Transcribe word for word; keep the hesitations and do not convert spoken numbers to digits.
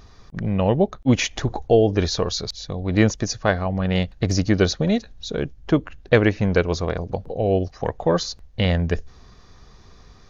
notebook, which took all the resources. So we didn't specify how many executors we need, so it took everything that was available, all for course. And the